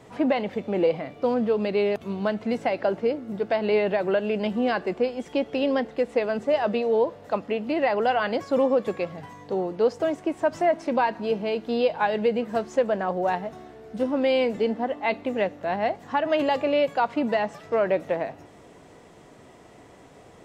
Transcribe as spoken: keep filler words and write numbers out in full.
काफ़ी बेनिफिट मिले हैं। तो जो मेरे मंथली साइकिल थे जो पहले रेगुलरली नहीं आते थे, इसके तीन मंथ के सेवन से अभी वो कम्प्लीटली रेगुलर आने शुरू हो चुके हैं। तो दोस्तों इसकी सबसे अच्छी बात ये है कि ये आयुर्वेदिक हर्ब से बना हुआ है जो हमें दिन भर एक्टिव रखता है। हर महिला के लिए काफ़ी बेस्ट प्रोडक्ट है।